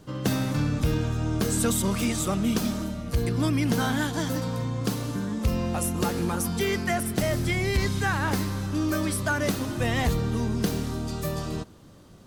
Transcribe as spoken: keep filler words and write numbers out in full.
Seu sorriso a mim iluminar, as lágrimas de despedida, não estarei por perto.